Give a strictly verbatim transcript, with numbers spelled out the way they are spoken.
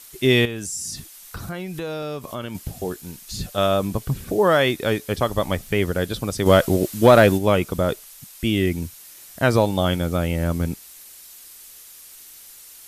is kind of unimportant. Um, but before I, I, I talk about my favorite, I just want to say what, what I like about being as online as I am. And